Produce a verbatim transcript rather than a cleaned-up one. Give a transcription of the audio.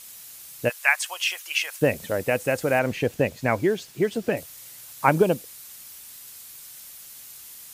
That that's what Shifty Schiff thinks, right? That's that's what Adam Schiff thinks. Now here's here's the thing. I'm gonna